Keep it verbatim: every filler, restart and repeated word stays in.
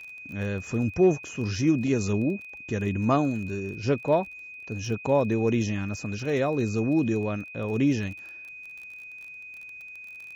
Foi um povo que surgiu de Esaú, que era irmão de Jacó. Portanto, Jacó deu origem à nação de Israel, Esaú deu a, a origem